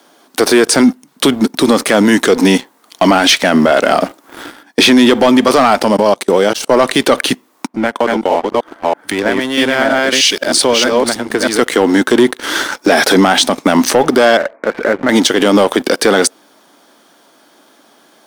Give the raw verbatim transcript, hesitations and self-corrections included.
Tehát, hogy egyszerűen tud, tudnod kell működni a másik emberrel. És én így a bandiban találtam valaki olyas valakit, akinek adom a véleményére, és szóval nekem ez tök jól működik. Lehet, hogy másnak nem fog, de ez, ez megint csak egy olyan dolog, hogy tényleg ez